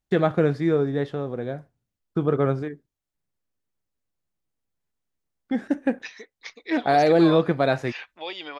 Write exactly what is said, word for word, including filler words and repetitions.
El más conocido, diría yo, por acá. Súper conocido. Ah, igual el bosque para seguir.